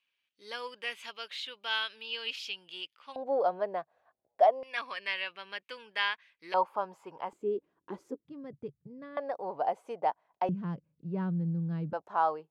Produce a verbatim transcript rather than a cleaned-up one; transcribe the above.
ꯂꯧꯗ ꯊꯕꯛ ꯁꯨꯕ ꯃꯤꯑꯣꯏꯁꯤꯡꯒꯤ ꯈꯣꯡꯕꯨ ꯑꯃꯅ ꯀꯟꯅ ꯍꯣꯠꯅꯔꯕ ꯃꯇꯨꯡꯗ ꯂꯧꯐꯝꯁꯤꯡ ꯑꯁꯤ ꯑꯁꯨꯛꯀꯤ ꯃꯇꯤꯛ ꯅꯥꯟꯅ ꯎꯕ ꯑꯁꯤꯗ ꯑꯩꯍꯥꯛ ꯌꯥꯝꯅ ꯅꯨꯡꯉꯥꯏꯕ ꯐꯥꯎꯏ ꯫